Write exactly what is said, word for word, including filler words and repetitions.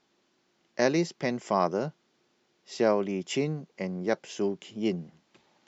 Alice Pennefather Siow Lee Chin and Yap Su Yin